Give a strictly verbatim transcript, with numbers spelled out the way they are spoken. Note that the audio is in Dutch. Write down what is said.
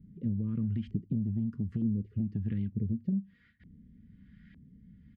En waarom ligt het in de winkel vol met glutenvrije producten?